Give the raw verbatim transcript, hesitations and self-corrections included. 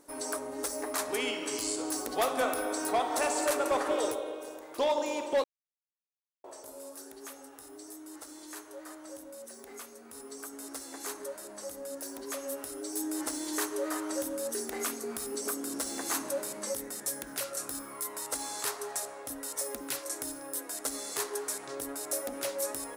Please welcome contestant number four, Dolly Bol.